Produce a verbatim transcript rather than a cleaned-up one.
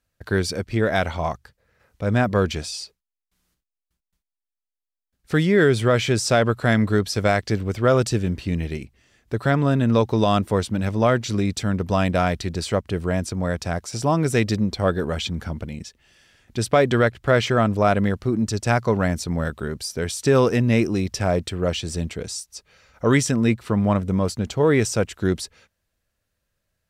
Hackers Appear Ad Hoc by Matt Burgess. For years, Russia's cybercrime groups have acted with relative impunity. The Kremlin and local law enforcement have largely turned a blind eye to disruptive ransomware attacks as long as they didn't target Russian companies. Despite direct pressure on Vladimir Putin to tackle ransomware groups, they're still innately tied to Russia's interests. A recent leak from one of the most notorious such groups